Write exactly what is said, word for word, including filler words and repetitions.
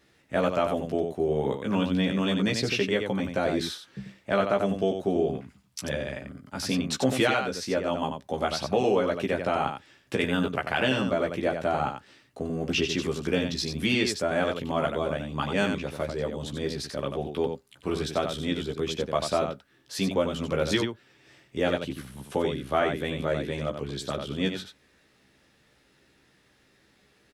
ela estava um pouco... Eu não, nem, não lembro nem se eu cheguei a comentar isso. Ela estava um pouco, é, assim, desconfiada se ia dar uma conversa boa, ela queria estar treinando pra caramba, ela queria estar com objetivos grandes em vista, ela que mora agora em Miami, já faz aí alguns meses que ela voltou para os Estados Unidos depois de ter passado cinco anos no Brasil, e ela que foi, vai e vem, vai e vem lá para os Estados Unidos.